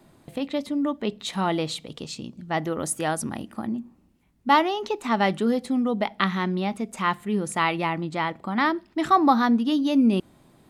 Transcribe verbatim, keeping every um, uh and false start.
فکرتون رو به چالش بکشید و درستی آزمایی کنید. برای اینکه توجهتون رو به اهمیت تفریح و سرگرمی جلب کنم، میخوام با هم دیگه یه نگاه